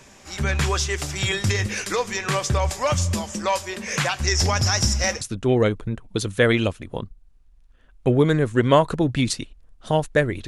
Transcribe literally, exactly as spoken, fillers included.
Even though she feel dead, loving rough stuff, rough stuff, loving, that is what I said. As the door opened was a very lovely one. A woman of remarkable beauty, half buried